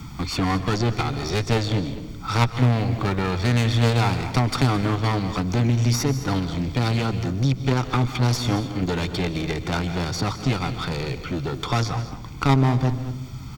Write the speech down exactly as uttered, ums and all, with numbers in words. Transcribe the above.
Action imposée par les États-Unis. Rappelons que le Venezuela est entré en novembre deux mille dix-sept dans une période d'hyperinflation de laquelle il est arrivé à sortir après plus de trois ans. Comment